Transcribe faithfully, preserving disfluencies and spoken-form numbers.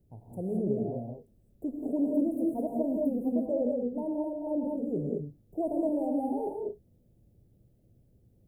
ฉันไม่อยู่แล้วคือคุณคิดดูสิคะว่าคนจีนเขาก็เดินล่อนล่อนล่อนที่อื่นทั่วทั้งโรงแรมแล้ว